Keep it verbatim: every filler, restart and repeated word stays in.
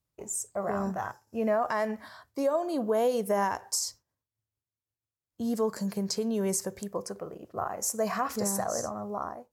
around yeah. that, you know? And the only way that evil can continue is for people to believe lies. So they have to yes. sell it on a lie.